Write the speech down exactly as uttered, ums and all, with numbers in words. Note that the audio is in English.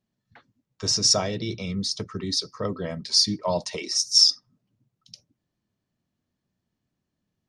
The Society aims to produce a program to suit all tastes.